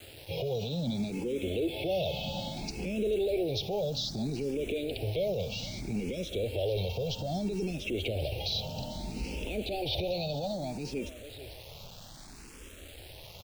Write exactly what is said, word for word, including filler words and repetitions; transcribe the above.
Poured in in that great Luke Club. And a little later in sports, things are looking bearish in Augusta following the first round of the Masters tournament. I'm Tom Skilling in the weather office. It's